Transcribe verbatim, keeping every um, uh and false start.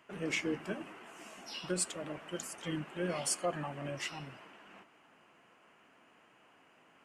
Appreciated Best Adapted Screenplay Oscar nomination.